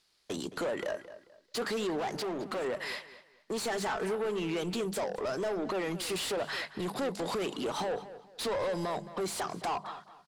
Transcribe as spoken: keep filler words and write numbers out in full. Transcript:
一个人就可以挽救五个人。你想想，如果你原定走了，那五个人去世了，你会不会以后做噩梦会想到